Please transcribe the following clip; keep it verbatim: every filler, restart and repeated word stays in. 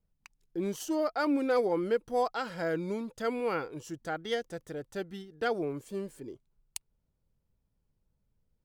Nsuo amuna wɔ mmepɔw ahaanu ntam a nsutadeɛ tɛtrɛtɛ bi da wɔn mfimfini.